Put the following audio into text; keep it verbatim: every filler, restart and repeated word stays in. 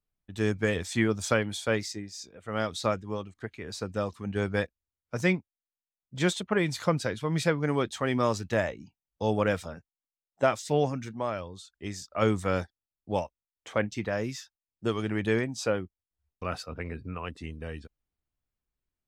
do a bit. A few other famous faces from outside the world of cricket have said they'll come and do a bit. I think, just to put it into context, when we say we're going to work twenty miles a day or whatever, that four hundred miles is over, what, twenty days that we're going to be doing? So, less, I think it's nineteen days.